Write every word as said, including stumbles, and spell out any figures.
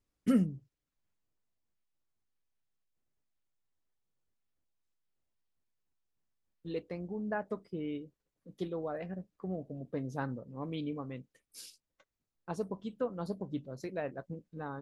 Le tengo un dato que, que lo voy a dejar como, como pensando, ¿no? Mínimamente. Hace poquito, no hace poquito, hace la, la, la